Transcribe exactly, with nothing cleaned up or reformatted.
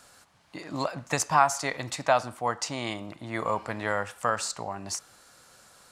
This past year, in two thousand fourteen, you opened your first store in this.